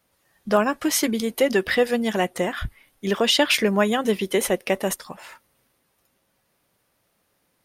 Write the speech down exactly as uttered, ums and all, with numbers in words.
Dans l'impossibilité de prévenir la Terre, ils recherchent le moyen d'éviter cette catastrophe.